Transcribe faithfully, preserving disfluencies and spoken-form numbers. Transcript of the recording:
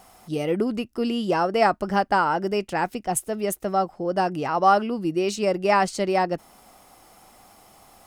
ಎರಡೂ ದಿಕ್ಕುಲಿ ಯಾವ್ದೇ ಅಪಘಾತ ಆಗದೆ ಟ್ರಾಫಿಕ್ ಅಸ್ತವ್ಯಸ್ತವಾಗ್ ಹೋದಾಗ್ ಯಾವಾಗ್ಲೂ ವಿದೇಶಿಯರ್ಗೇ ಆಶ್ಚರ್ಯ ಆಗತ್ತೆ.